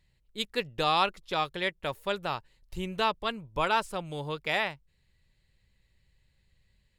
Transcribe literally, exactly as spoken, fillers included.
इक dark chocolate truffle दा थिंधापन बड़ा सम्मोहक ऐ।